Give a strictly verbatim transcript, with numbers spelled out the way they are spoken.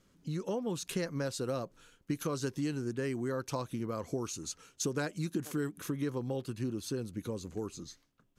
you almost can't mess it up because at the end of the day, we are talking about horses. So that you could for, forgive a multitude of sins because of horses.